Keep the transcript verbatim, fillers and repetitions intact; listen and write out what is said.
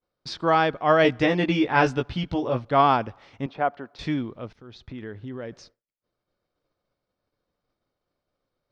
describe our identity as the people of God in chapter two of First Peter. He writes,